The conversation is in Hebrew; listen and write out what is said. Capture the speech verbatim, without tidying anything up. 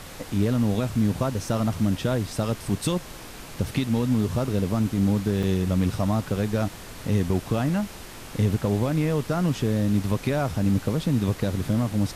יהיה לנו אורח מיוחד, השר נחמן שי, שר התפוצות, תפקיד מאוד מיוחד, רלוונטי מאוד uh, למלחמה כרגע uh, באוקראינה, uh, וכמובן יהיה אותנו שנתווכח, אני מקווה שנתווכח, לפעמים אנחנו מסכימים